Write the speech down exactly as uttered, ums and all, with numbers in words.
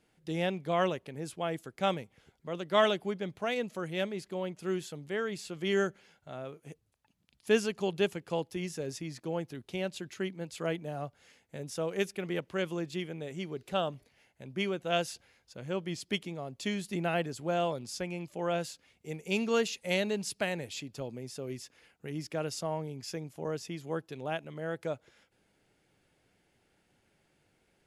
Dan Garlick and his wife are coming. Brother Garlick, we've been praying for him. He's going through some very severe uh, physical difficulties as he's going through cancer treatments right now. And so it's going to be a privilege even that he would come and be with us. So he'll be speaking on Tuesday night as well and singing for us in English and in Spanish, he told me. So he's he's got a song he can sing for us. He's worked in Latin America